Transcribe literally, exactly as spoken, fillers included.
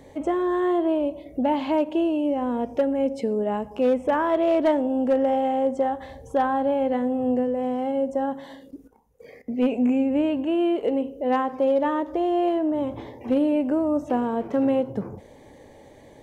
जा रे बहकी रात में चुरा के सारे रंग ले जा, सारे रंग ले जा। भीगी भीगी राते राते मैं भीगू साथ में तू।